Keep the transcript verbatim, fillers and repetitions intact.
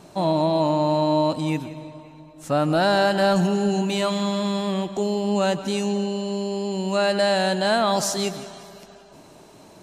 فما له من قوة ولا ناصر